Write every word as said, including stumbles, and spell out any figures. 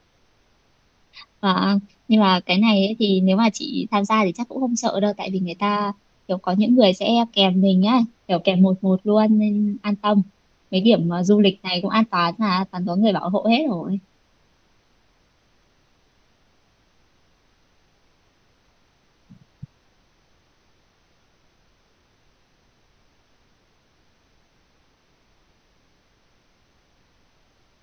Ờ, nhưng mà cái này ấy, thì nếu mà chị tham gia thì chắc cũng không sợ đâu, tại vì người ta kiểu có những người sẽ kèm mình á, kiểu kèm một một luôn nên an tâm. Mấy điểm mà du lịch này cũng an toàn, mà toàn có người bảo hộ hết rồi.